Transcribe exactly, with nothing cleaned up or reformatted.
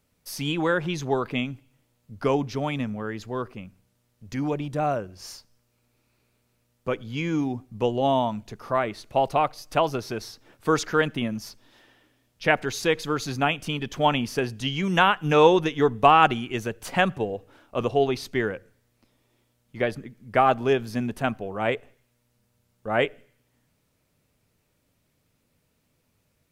See where he's working. Go join him where he's working. Do what he does. But you belong to Christ. Paul talks, tells us this. First Corinthians chapter six, verses nineteen to twenty says, do you not know that your body is a temple of the Holy Spirit? You guys, God lives in the temple, right? Right?